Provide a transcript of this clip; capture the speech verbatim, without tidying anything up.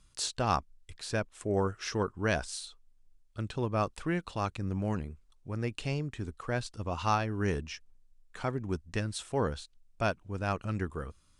stop except for short rests until about three o'clock in the morning, when they came to the crest of a high ridge covered with dense forest but without undergrowth.